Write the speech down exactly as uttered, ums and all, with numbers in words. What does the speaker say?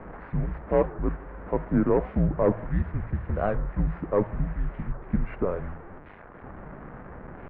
Fusionspartner hat Erasu auch wesentlichen Einfluss auf Ludwig Wittgenstein.